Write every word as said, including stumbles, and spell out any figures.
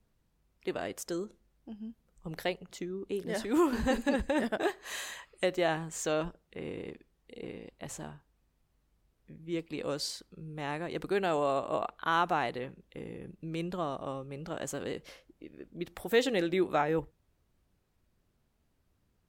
det var et sted mm-hmm. omkring tyve enogtyve, ja. at jeg så øh, øh, altså virkelig også mærker, jeg begynder jo at, at arbejde øh, mindre og mindre, altså øh, mit professionelle liv var jo